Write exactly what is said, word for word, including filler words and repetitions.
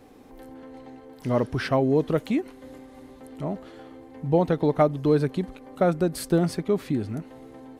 Agora puxar o outro aqui. Então, bom ter colocado dois aqui por causa da distância que eu fiz, né?